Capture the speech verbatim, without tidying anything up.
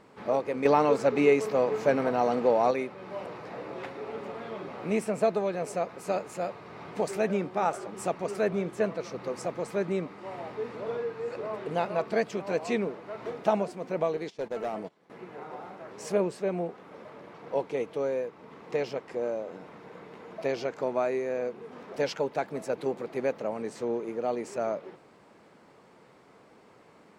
Ok, Milanov zabije isto fenomenalan gol, ali nisam zadovoljan sa, sa, sa poslednjim pasom, sa poslednjim centaršutom, sa poslednjim na, na treću trećinu. Tamo smo trebali više da damo. Sve u svemu, ok, to je težak, težak ovaj, teška utakmica tu protiv Vetra. Oni su igrali sa